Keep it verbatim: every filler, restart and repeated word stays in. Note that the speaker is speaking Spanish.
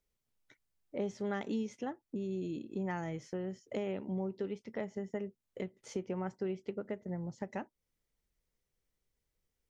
Es una isla y, y nada, eso es eh, muy turística, ese es el, el sitio más turístico que tenemos acá.